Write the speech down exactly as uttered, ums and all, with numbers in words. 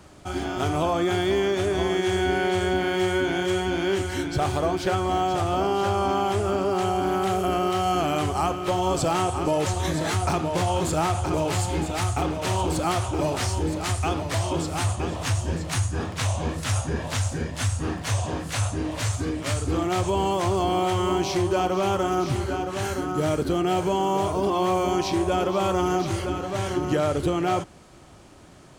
تنهای زهرا شوم عباس عباس عباس عباس عباس عباس عباس گر تو نباشی در برم گر تو نباشی در برم گر تو نباشی